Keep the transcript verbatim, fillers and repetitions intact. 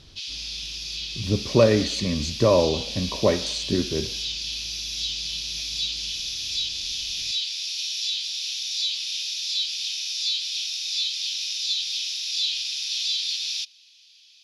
The play seems dull and quite stupid.